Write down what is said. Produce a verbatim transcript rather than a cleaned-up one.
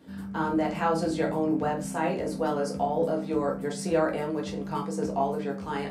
Um, that houses your own website as well as all of your, your C R M, which encompasses all of your client